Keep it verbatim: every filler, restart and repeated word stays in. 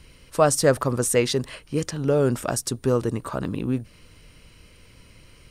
for us to have conversation, yet alone for us to build an economy. We